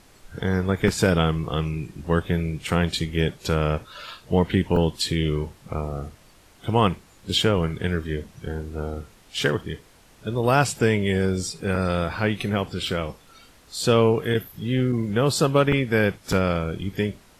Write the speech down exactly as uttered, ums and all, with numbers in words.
And like I said, I'm I'm working, trying to get uh, more people to uh, come on the show and interview and uh, share with you. And the last thing is uh, how you can help the show. So if you know somebody that uh, you think